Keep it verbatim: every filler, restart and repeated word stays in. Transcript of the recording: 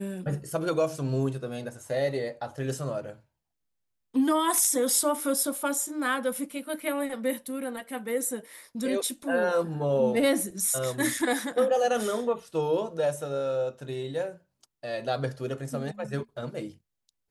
Mas sabe o que eu gosto muito também dessa série? É a trilha sonora. Nossa, eu sou, eu sou fascinada. Eu fiquei com aquela abertura na cabeça durante, Eu tipo, amo, meses. amo. Então, a galera não gostou dessa trilha, é, da abertura principalmente, mas eu amei.